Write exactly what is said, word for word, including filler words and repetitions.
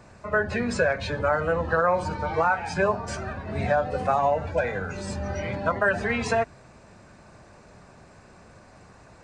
Number two section, our little girls in the black silks, we have the foul players. Number three section.